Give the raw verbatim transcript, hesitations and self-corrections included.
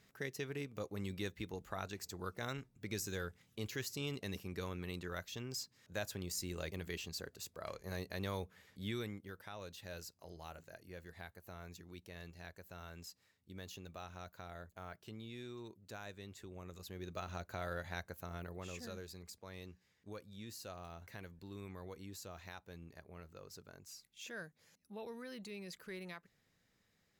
creativity, but when you give people projects to work on because they're interesting and they can go in many directions, that's when you see like innovation start to sprout. And I, I know you and your college has a lot of that. You have your hackathons, your weekend hackathons. You mentioned the Baja Car. Uh, can you dive into one of those, maybe the Baja Car or hackathon or one of sure. those others, and explain what you saw kind of bloom or what you saw happen at one of those events? Sure. What we're really doing is creating opportunities